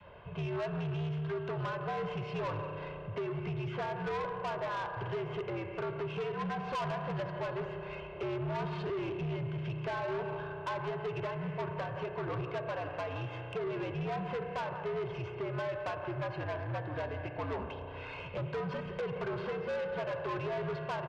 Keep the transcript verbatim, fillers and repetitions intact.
Pido al ministro tomar la decisión de utilizarlo para eh, proteger unas zonas en las cuales hemos eh, identificado áreas de gran importancia ecológica para el país que deberían ser parte del sistema de parques nacionales naturales de Colombia. Entonces, el proceso de declaratoria de los parques